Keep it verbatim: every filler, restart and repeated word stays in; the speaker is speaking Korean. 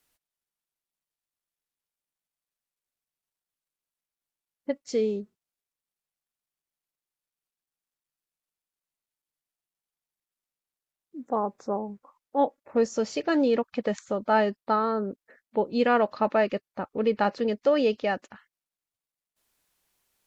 그치. 맞아. 어, 벌써 시간이 이렇게 됐어. 나 일단 뭐 일하러 가봐야겠다. 우리 나중에 또 얘기하자.